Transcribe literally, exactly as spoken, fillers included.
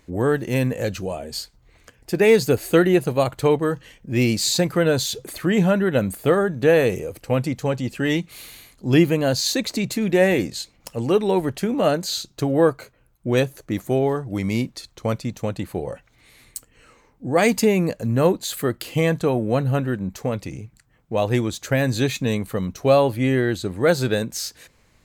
Word in Edgewise. Today is the thirtieth of October, the synchronous three hundred third day of twenty twenty-three, leaving us sixty-two days, a little over two months to work with before we meet twenty twenty-four. Writing notes for Canto one hundred twenty, while he was transitioning from twelve years of residence